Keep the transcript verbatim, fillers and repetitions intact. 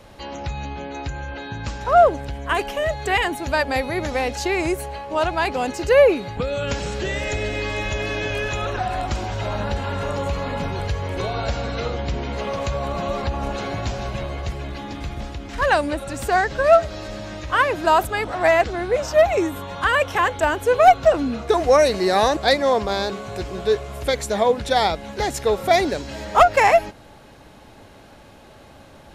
Oh, I can't dance without my ruby red shoes. What am I going to do? Hello, Mister Scarecrow. I've lost my red ruby shoes and I can't dance without them. Don't worry, Leon. I know a man that can do, fix the whole job. Let's go find him. Okay.